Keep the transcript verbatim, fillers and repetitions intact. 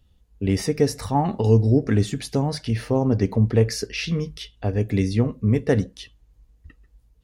Les séquestrants regroupent les substances qui forment des complexes chimiques avec les ions métalliques.